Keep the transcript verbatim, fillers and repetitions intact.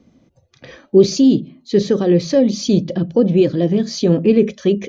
Aussi, ce sera le seul site à produire la version électrique